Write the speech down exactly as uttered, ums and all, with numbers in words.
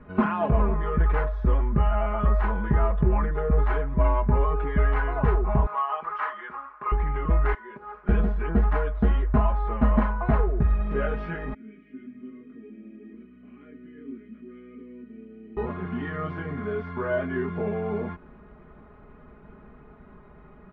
I'm here to catch some bass. Only got twenty minutes in my bucket. I'm a chicken, looking new bigot. This is pretty awesome. Catching fish in the cold, I feel incredible. Using this brand new pole.